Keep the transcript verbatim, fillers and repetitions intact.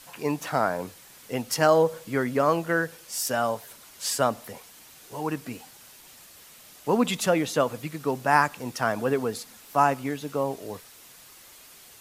in time and tell your younger self something, what would it be? What would you tell yourself if you could go back in time, whether it was five years ago or